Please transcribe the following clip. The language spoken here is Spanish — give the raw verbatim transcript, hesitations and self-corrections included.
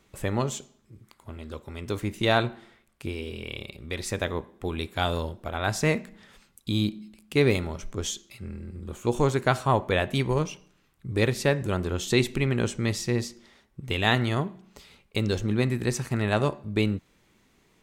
Hacemos con el documento oficial que Verset ha publicado para la S E C. ¿Y qué vemos? Pues en los flujos de caja operativos, Verset durante los seis primeros meses del año, en dos mil veintitrés ha generado